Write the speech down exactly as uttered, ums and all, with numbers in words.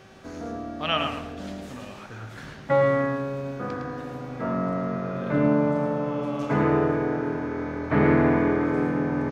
Oh, no, no, no.